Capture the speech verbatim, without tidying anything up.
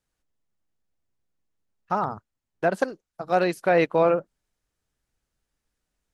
हाँ, दरअसल अगर इसका एक और